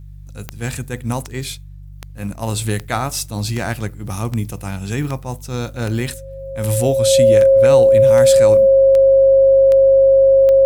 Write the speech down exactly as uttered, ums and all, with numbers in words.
het weggedekt nat is en alles weer kaatst, dan zie je eigenlijk überhaupt niet dat daar een zebrapad uh, uh, ligt. En vervolgens zie je wel in Haarschel